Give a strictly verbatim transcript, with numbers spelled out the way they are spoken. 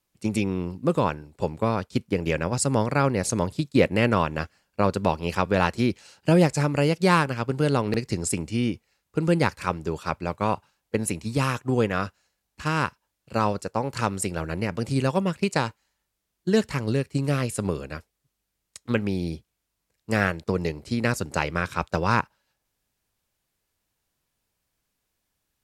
จริงๆเมื่อก่อนผมก็คิดอย่างเดียวนะว่าสมองเราเนี่ยสมองขี้เกียจแน่นอนนะเราจะบอกงี้ครับเวลาที่เราอยากจะทำอะไรยากๆนะครับเพื่อนๆลองนึกถึงสิ่งที่เพื่อนๆอยากทำดูครับแล้วก็เป็นสิ่งที่ยากด้วยนะถ้าเราจะต้องทำสิ่งเหล่านั้นเนี่ยบางทีเราก็มักที่จะเลือกทางเลือกที่ง่ายเสมอนะมันมีงานตัวหนึ่งที่น่าสนใจมากครับแต่ว่า